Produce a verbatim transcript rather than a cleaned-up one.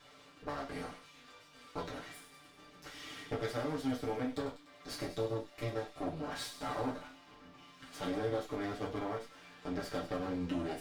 Va, tío. Otra vez. Lo que sabemos en este momento es que todo queda como hasta ahora. Salida de las comunidades autónomas han descartado endurecer